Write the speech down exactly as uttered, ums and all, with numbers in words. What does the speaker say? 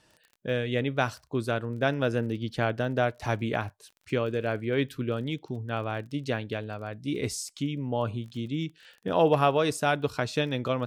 یعنی وقت گذروندن و زندگی کردن در طبیعت، پیاده روی‌های طولانی، کوهنوردی، جنگل نوردی، اسکی، ماهیگیری، آب و هوای سرد و خشن، انگار